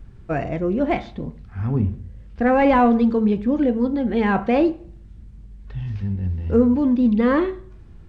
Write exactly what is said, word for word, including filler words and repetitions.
Era o resto. Ah oui. Treballaven niin com jo chur le monde me a pell. Un bon dinar.